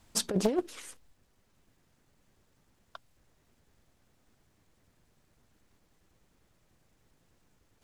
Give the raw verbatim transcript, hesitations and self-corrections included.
Was bei dir?